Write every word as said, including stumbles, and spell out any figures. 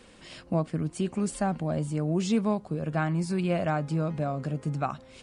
U okviru ciklusa Poezija uživo koju organizuje Radio Beograd dva.